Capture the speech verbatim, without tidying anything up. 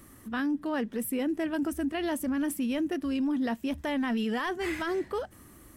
banco, al presidente del Banco Central. La semana siguiente tuvimos la fiesta de Navidad del banco